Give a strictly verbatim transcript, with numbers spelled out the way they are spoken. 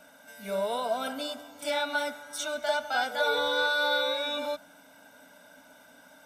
यो नित्यमच्युतपदां